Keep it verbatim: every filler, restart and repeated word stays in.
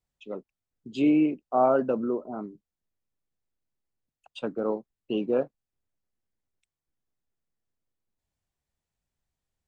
चल जी R W M अच्छा करो ठीक है।